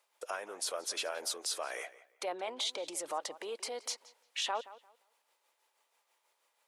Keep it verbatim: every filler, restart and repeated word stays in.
einundzwanzig, eins und zwei. Der Mensch, der diese Worte betet, schaut